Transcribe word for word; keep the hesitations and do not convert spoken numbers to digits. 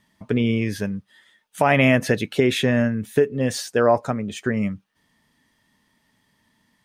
companies and finance, education, fitness, they're all coming to Stream.